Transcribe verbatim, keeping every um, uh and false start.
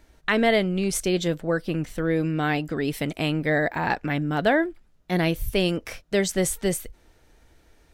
I'm at a new stage of working through my grief and anger at my mother. And I think there's this, this